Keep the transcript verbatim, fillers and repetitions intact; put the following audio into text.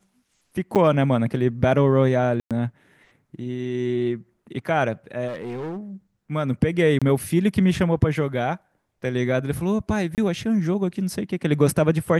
ficou, né, mano? Aquele Battle Royale, né? E, e cara, é, eu, mano, peguei. Meu filho que me chamou pra jogar, tá ligado? Ele falou, ô, pai, viu? Achei um jogo aqui, não sei o que, que ele gostava de Fortnite.